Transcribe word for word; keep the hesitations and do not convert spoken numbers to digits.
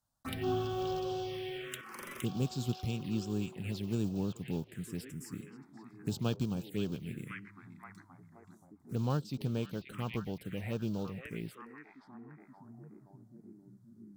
It mixes with paint easily and has a really workable consistency. This might be my favorite medium. The marks you can make are comparable to the heavy molding paste,